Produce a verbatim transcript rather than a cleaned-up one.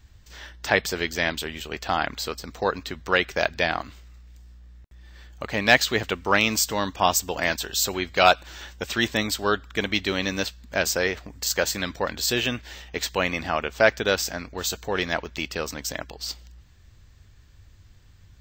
types of exams are usually timed, so it's important to break that down. Okay, next we have to brainstorm possible answers. So we've got the three things we're going to be doing in this essay: discussing an important decision, explaining how it affected us, and we're supporting that with details and examples.